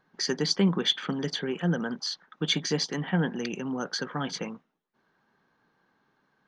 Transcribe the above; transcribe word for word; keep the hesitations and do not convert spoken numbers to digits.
are distinguished from literary elements which exist inherently in works of writing.